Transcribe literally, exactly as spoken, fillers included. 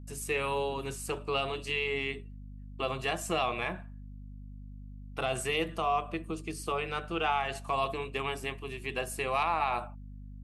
nesse seu, nesse seu plano de, plano de ação, né? Trazer tópicos que soem naturais. Coloque, um- dê um exemplo de vida seu. Ah.